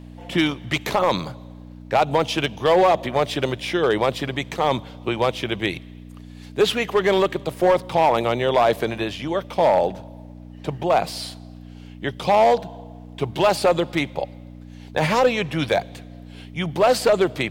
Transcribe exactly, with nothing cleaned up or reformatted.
to become. God wants you to grow up. He wants you to mature. He wants you to become who he wants you to be. This week we're going to look at the fourth calling on your life, and it is you are called to bless. You're called to bless other people. Now, how do you do that? You bless other people